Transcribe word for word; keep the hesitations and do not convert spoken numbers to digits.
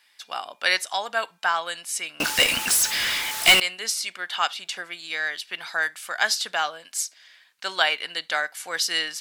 as well. But it's all about balancing things. And in this super topsy-turvy year, it's been hard for us to balance the light and the dark forces